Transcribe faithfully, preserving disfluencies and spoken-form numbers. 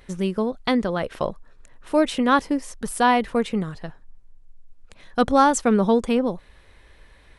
legal and delightful. Fortunatus beside Fortunata. Applause from the whole table.